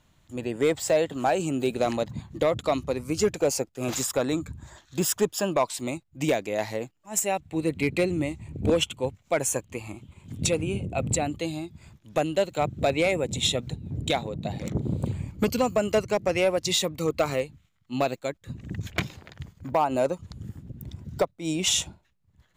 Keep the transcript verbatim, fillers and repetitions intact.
मेरी website my Hindi grammar dot com पर visit कर सकते हैं, जिसका लिंक डिस्क्रिप्शन बॉक्स में दिया गया है। वहाँ से आप पूरे डिटेल में पोस्ट को पढ़ सकते हैं। चलिए अब जानते हैं बंदर का पर्यायवाची शब्द क्या होता है। मित्रों, बंदर का पर्यायवाची शब्द होता है मरकट, बानर, कपीश,